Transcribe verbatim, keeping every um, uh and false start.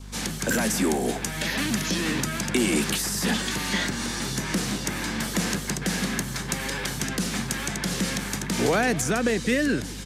Radio X. Ouais, dix ans ben pile.